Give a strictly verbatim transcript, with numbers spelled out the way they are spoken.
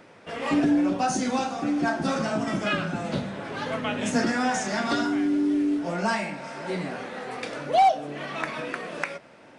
Me lo pasa igual con mi tractor que algunos con el ordenador. Este tema se llama Online. Línea.